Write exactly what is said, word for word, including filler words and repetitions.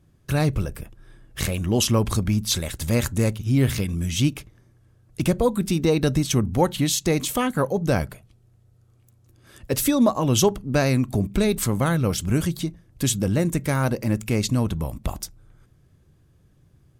Begrijpelijke. Geen losloopgebied, slecht wegdek, hier geen muziek. Ik heb ook het idee dat dit soort bordjes steeds vaker opduiken. Het viel me alles op bij een compleet verwaarloosd bruggetje tussen de Lentekade en het Kees Noteboompad.